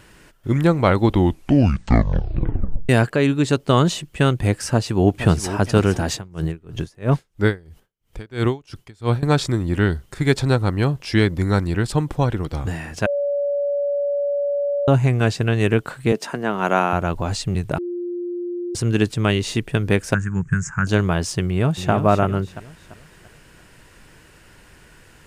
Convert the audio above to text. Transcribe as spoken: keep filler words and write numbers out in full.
음력 말고도 또 있답니다. 네, 아까 읽으셨던 시편 백사십오 편 사 절을 다시 한번 읽어주세요. 네, 대대로 주께서 행하시는 일을 크게 찬양하며 주의 능한 일을 선포하리로다. 네, 자, 행하시는 일을 크게 찬양하라라고 하십니다. 말씀드렸지만 이 시편 백사십오 편 사 절 말씀이요, 샤바라는